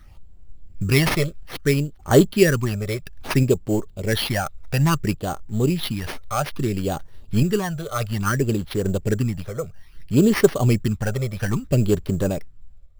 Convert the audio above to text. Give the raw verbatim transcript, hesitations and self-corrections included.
Brazil, Spain, ஐக்கிய அரபு Emirate, Singapore, Russia, தென்னாப்பிரிக்கா, மொரீஷியஸ், ஆஸ்திரேலியா, இங்கிலாந்து ஆகிய நாடுகளைச் சேர்ந்த பிரதிநிதிகளும் யூனிசெஃப் அமைப்பின் பிரதிநிதிகளும் பங்கேற்கின்றனர்.